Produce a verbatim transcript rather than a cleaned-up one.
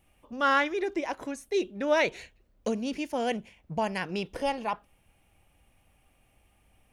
ไม้มีดนตรีอะคูสติกด้วยเออนี่พี่เฟิร์นบอลน่ะมีเพื่อนรับ